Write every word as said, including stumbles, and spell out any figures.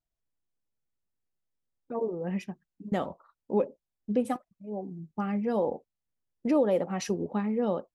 烧鹅是吧？No，我冰箱没有五花肉，肉类的话是五花肉，